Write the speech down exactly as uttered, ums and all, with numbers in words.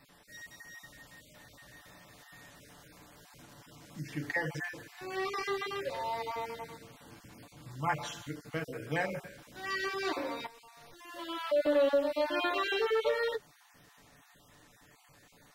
If you can much better than